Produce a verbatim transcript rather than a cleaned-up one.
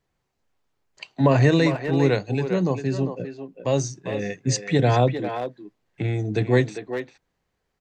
Uma Uma releitura, releitura releitura, não, fez releitura um, não, é, fez um, é, base, é, é, inspirado inspirado em The em Great The Great